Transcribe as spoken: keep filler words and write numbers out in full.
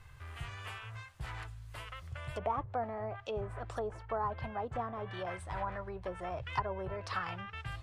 The back burner is a place where I can write down ideas I want to revisit at a later time,